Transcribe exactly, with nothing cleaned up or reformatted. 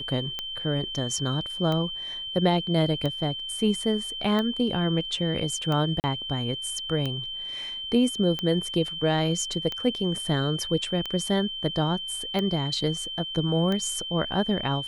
Current does not flow, the magnetic effect ceases, and the armature is drawn back by its spring. These movements give rise to the clicking sounds which represent the dots and dashes of the Morse or other alphabet